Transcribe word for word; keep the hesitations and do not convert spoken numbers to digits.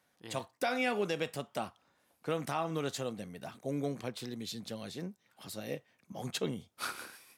예. 적당히 하고 내뱉었다. 그럼 다음 노래처럼 됩니다. 공공팔칠님이 신청하신 화사의 멍청이.